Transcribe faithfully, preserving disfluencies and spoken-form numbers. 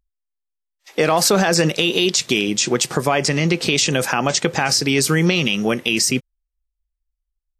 It also has an A H gauge, which provides an indication of how much capacity is remaining when A C